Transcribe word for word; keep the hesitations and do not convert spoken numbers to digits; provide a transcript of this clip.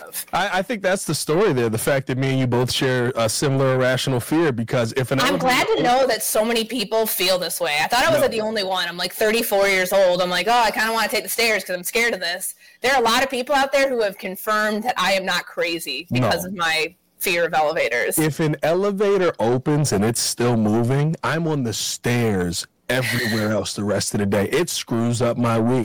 I, I think that's the story there. The fact that me and you both share a similar irrational fear, because if an I'm glad to know that so many people feel this way. I thought I was no. the only one. I'm like thirty-four years old. I'm like, oh, I kind of want to take the stairs because I'm scared of this. There are a lot of people out there who have confirmed that I am not crazy because no. of my fear of elevators. If an elevator opens and it's still moving, I'm on the stairs everywhere else the rest of the day. It screws up my week.